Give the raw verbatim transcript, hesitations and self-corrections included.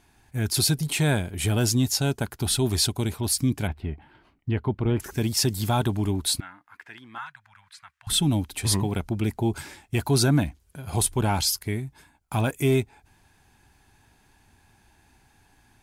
Co se týče železnice, tak to jsou vysokorychlostní trati. Jako projekt, který se dívá do budoucna a který má do budoucna posunout Českou hmm. republiku jako zemi hospodářsky, ale i